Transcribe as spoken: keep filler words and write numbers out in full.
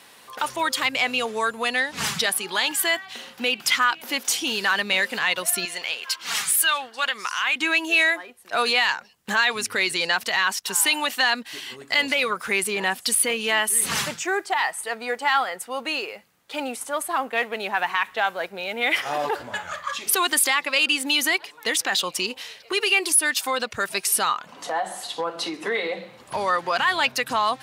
A four-time Emmy Award winner, Jesse Langseth, made top fifteen on American Idol Season eight. So what am I doing here? Oh yeah, I was crazy enough to ask to sing with them, and they were crazy enough to say yes. The true test of your talents will be, can you still sound good when you have a hack job like me in here? Oh, come on. So with a stack of eighties music, their specialty, we begin to search for the perfect song. Test, one, two, three. Or what I like to call